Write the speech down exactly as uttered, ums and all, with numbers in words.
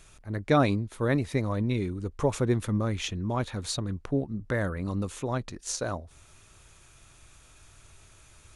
And again, for anything I knew, the proffered information might have some important bearing on the flight itself.